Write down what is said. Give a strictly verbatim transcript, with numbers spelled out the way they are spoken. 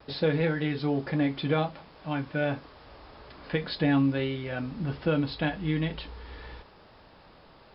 So here it is all connected up. I've uh, fixed down the, um, the thermostat unit.